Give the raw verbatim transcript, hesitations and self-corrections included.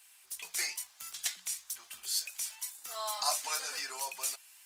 Bem, deu tudo certo. Nossa. A banda virou, a banda